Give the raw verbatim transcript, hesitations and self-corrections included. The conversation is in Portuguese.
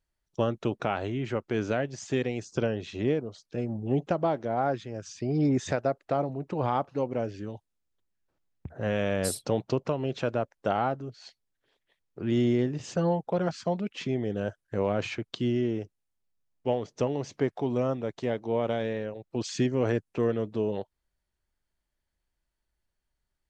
quanto o Carrijo, apesar de serem estrangeiros, têm muita bagagem assim e se adaptaram muito rápido ao Brasil. É, estão totalmente adaptados e eles são o coração do time, né? Eu acho que, bom, estão especulando aqui agora é um possível retorno do